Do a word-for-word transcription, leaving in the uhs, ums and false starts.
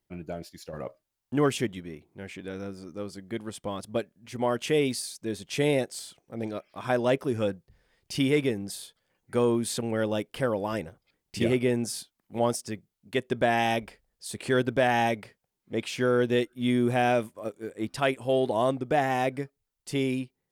in a dynasty startup. Nor should you be. Nor should that. That was, that was a good response. But Jamar Chase, there's a chance, I think a, a high likelihood, T. Higgins goes somewhere like Carolina. T. Yeah. Higgins wants to get the bag, secure the bag, make sure that you have a, a tight hold on the bag, T,